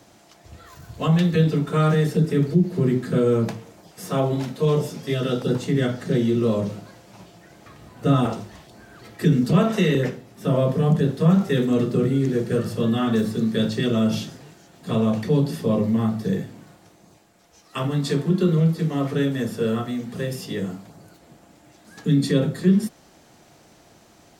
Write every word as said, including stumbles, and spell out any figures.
Oameni pentru care să te bucuri că s-au întors din rătăcirea căilor. Dar când toate, sau aproape toate mărturiile personale sunt pe același calapot formate, am început în ultima vreme să am impresia, încercând